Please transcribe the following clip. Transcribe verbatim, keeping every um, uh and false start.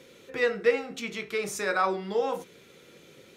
Independente de quem será o novo